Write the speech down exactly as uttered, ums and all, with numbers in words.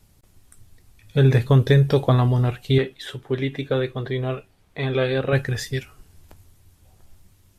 El descontento con la monarquía y su política de continuar en la guerra crecieron.